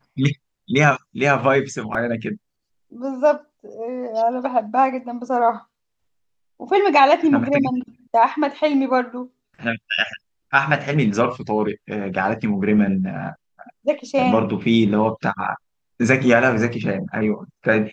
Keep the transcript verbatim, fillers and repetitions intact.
ليه- ليها ليها فايبس معينه كده. بالظبط. آه، انا بحبها جدا بصراحة. وفيلم جعلتني احنا محتاجين مجرما بتاع احمد حلمي برضو. احنا احمد حلمي، ظرف طارق، آه، جعلتني مجرما، زكي آه، شان. برضو في اللي هو بتاع زكي، يا لا زكي شان، ايوه كان